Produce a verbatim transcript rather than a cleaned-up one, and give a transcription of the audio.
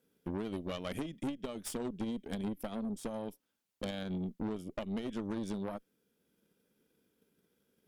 really well. Like he, he dug so deep and he found himself and was a major reason why